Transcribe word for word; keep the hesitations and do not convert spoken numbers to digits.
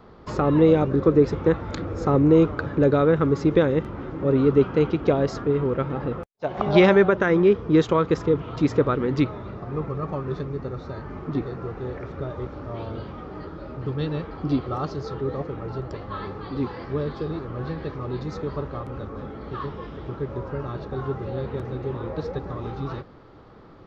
सामने ये आप बिल्कुल देख सकते हैं, सामने एक लगा हुआ है, हम इसी पे आए हैं और ये देखते हैं कि क्या इस पे हो रहा है। ये हमें बताएंगे ये स्टॉल किसके चीज़ के बारे में। जी, हम लोग होना फाउंडेशन की तरफ से है जी, जो कि उसका एक डोमेन है जी, last institute of emerging technology जी। वो एक्चुअली इमर्जिंग टेक्नोलॉजीज़ के ऊपर काम कर रहे हैं, ठीक है, जो कि डिफरेंट आजकल जो दुनिया के अंदर जो लेटेस्ट टेक्नोलॉजीज़ हैं